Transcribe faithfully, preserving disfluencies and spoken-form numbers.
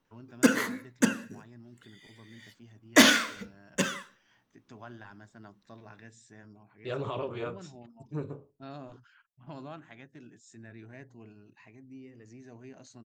لو أنت مثلًا ادّيت له وقت معيّن ممكن الأوضة اللي أنت فيها ديّة ت تولّع مثلًا أو تطلّع غاز سام أو حاجات يا زي نهار كده، أبيض! عمومًا هو الموضوع آه، موضوع الحاجات ال السيناريوهات والحاجات دي لذيذة وهي أصلًا